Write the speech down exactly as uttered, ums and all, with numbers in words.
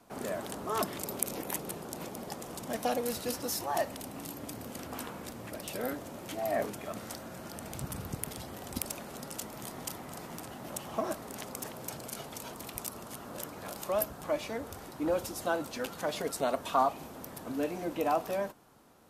There. Oh. I thought it was just a sled. Pressure. There we go. Huh. Get out front. Pressure. You notice it's not a jerk pressure. It's not a pop. I'm letting her get out there.